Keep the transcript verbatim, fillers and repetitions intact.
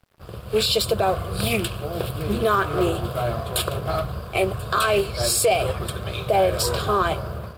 It was just about you, not me. And I say that it's time